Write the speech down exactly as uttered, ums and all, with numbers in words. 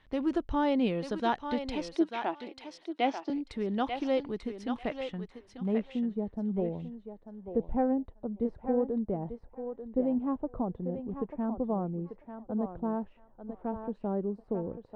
They were the pioneers were of that pioneers detested of that traffic, detested destined to inoculate with its infection nations yet unborn, the parent of discord and death, filling half a continent with the tramp of armies and the clash of fratricidal swords.